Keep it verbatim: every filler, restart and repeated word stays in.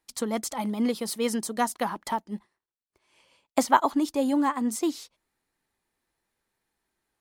zuletzt ein männliches Wesen zu Gast gehabt hatten. Es war auch nicht der Junge an sich,